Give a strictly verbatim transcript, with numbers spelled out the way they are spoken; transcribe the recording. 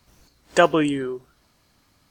W